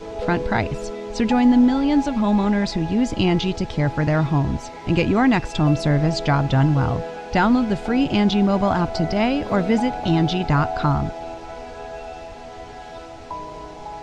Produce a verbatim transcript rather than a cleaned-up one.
front price. So join the millions of homeowners who use Angie to care for their homes and get your next home service job done well. Download the free Angie mobile app today or visit Angie dot com.